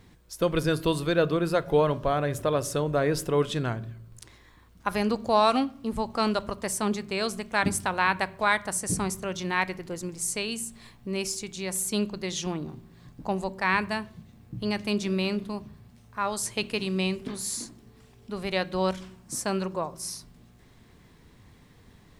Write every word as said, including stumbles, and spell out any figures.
Estão presentes todos os vereadores a quórum para a instalação da extraordinária. Havendo quórum, invocando a proteção de Deus, declaro instalada a quarta sessão extraordinária de dois mil e seis, neste dia cinco de junho, convocada em atendimento aos requerimentos do vereador Sandro Gols.